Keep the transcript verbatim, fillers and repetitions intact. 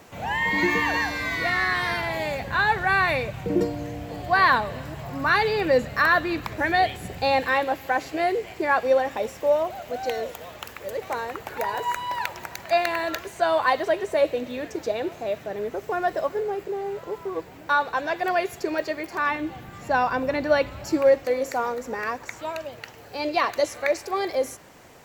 Yay! All right. Wow. My name is Abby Primitz, and I'm a freshman here at Wheeler High School, which is really fun, yes. And so I'd just like to say thank you to J M K for letting me perform at the open mic night. Um, I'm not going to waste too much of your time, so I'm going to do like two or three songs max. And yeah, this first one is